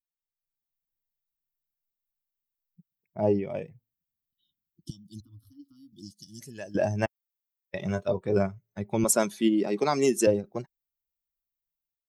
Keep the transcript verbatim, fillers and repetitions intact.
أيوه، أيوه. طب أنت متخيل طيب الكائنات اللي اللي هناك كائنات أو كده هيكون مثلًا في هيكونوا عاملين إزاي؟ هيكون